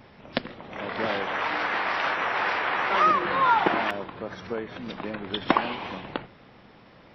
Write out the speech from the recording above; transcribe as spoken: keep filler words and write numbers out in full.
Frustration at the end of this game.